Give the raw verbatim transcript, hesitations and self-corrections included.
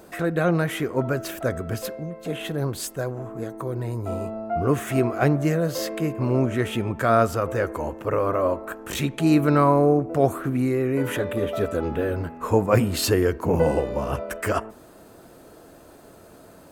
Shledal naši obec v tak bezútěšném stavu, jako nyní. Mluv jim andělsky, můžeš jim kázat jako prorok. Přikývnou po chvíli, však ještě ten den, chovají se jako hovátka.